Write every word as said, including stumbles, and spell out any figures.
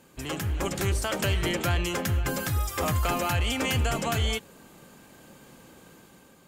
उठ सटैले बानी अकवारी में दबाई।